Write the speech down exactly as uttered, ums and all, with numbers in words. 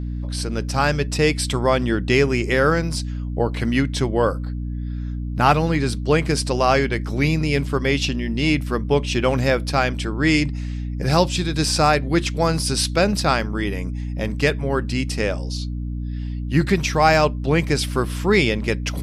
and the time it takes to run your daily errands or commute to work. Not only does Blinkist allow you to glean the information you need from books you don't have time to read, it helps you to decide which ones to spend time reading and get more details. You can try out Blinkist for free and get